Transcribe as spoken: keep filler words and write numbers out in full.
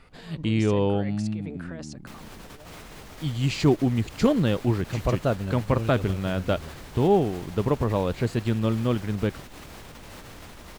И еще умягченная уже, комфортабельная, комфортабельная, да, то добро пожаловать. шесть один ноль ноль Greenback